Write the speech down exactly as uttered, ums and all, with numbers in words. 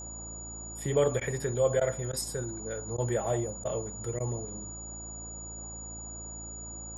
في برضه حته اللي هو بيعرف يمثل ان هو بيعيط بقى، والدراما وال...